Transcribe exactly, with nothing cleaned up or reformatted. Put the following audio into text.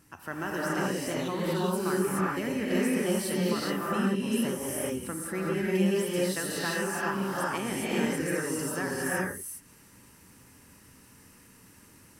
From Mother's Day to Whole Foods Market, they're your destination for unbeatable sales. From premium gifts to show-stopping products and irresistible desserts.